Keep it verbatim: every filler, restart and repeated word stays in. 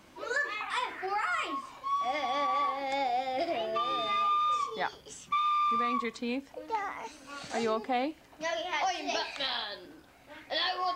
Look, I have four eyes. Yeah. You banged your teeth? Yes. Are you okay? No, you have oh, six. Batman. And I want